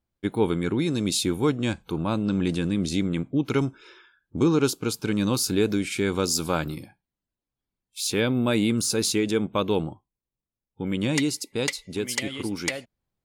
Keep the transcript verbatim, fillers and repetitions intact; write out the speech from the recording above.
вековыми руинами, сегодня, туманным ледяным зимним утром, было распространено следующее воззвание. «Всем моим соседям по дому. У меня есть пять детских ружей.